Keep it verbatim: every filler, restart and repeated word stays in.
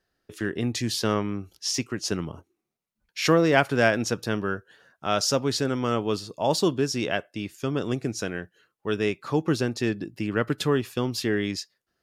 if you're into some secret cinema. Shortly after that, in September, uh, Subway Cinema was also busy at the Film at Lincoln Center, where they co-presented the repertory film series